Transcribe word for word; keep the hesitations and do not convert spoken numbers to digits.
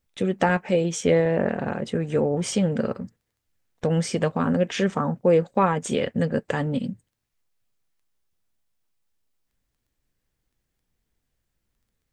就是搭配一些呃就油性的东西的话，那个脂肪会化解那个单宁。